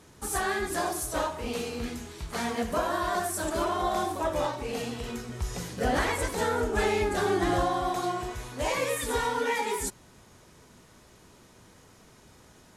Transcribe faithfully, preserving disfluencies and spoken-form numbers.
Signs of stopping, and the birds are gone for walking. The lights have turned green down low. Let it snow, let it snow.